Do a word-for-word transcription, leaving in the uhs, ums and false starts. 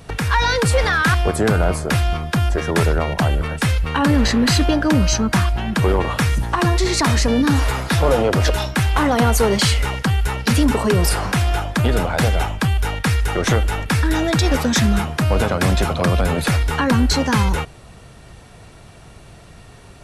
二郎，你去哪儿？我今日来此，只是为了让我阿姨开心。二郎有什么事便跟我说吧。不用了。二郎这是找什么呢？说了你也不知道。二郎要做的事，一定不会有错。你怎么还在这儿？有事？二郎问这个做什么？我在找用这个头油弹油钱。二郎知道